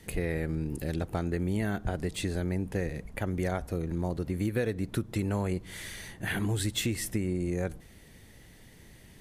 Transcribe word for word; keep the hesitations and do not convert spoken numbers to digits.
che la pandemia ha decisamente cambiato il modo di vivere di tutti noi musicisti.